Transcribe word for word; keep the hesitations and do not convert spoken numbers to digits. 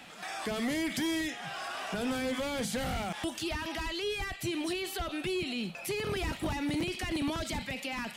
Kamiti na Naivasha. Ukiangalia timu hizo mbili, timu ya kuaminika ni moja peke yake.